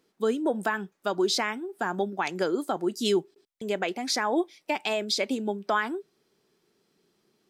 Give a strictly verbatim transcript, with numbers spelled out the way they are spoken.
với môn văn vào buổi sáng và môn ngoại ngữ vào buổi chiều. Ngày bảy tháng sáu, các em sẽ thi môn toán.